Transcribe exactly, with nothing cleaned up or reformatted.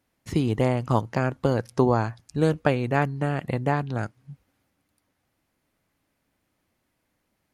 สีแดงของการเปิดตัวเลื่อนไปด้านหน้าและด้านหลัง